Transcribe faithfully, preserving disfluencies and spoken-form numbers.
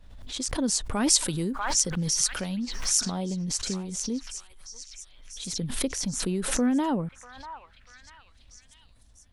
"She's got a surprise for you," said Missus Crane, smiling mysteriously. "She's been fixing for you for an hour."